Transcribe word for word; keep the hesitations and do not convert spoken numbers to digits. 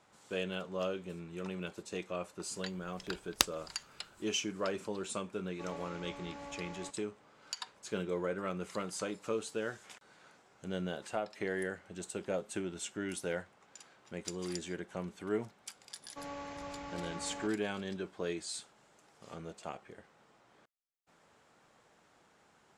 bayonet lug, and you don't even have to take off the sling mount if it's a issued rifle or something that you don't want to make any changes to. It's going to go right around the front sight post there. And then that top carrier, I just took out two of the screws there, make it a little easier to come through, and then screw down into place on the top here.